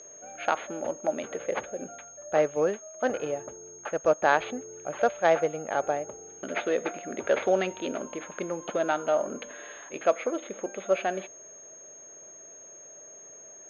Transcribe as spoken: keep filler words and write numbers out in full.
schaffen und Momente festhalten. Bei Wohl on Air. Reportagen aus der Freiwilligenarbeit. Und es soll ja wirklich um die Personen gehen und die Verbindung zueinander und ich glaube schon, dass die Fotos wahrscheinlich